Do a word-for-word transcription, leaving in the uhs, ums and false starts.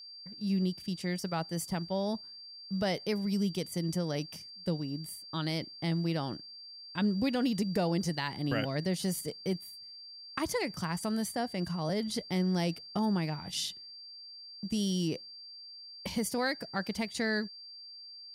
unique features about this temple, but it really gets into like the weeds on it, and we don't I'm we don't need to go into that anymore. Right. There's just it's I took a class on this stuff in college, and like, oh my gosh, the historic architecture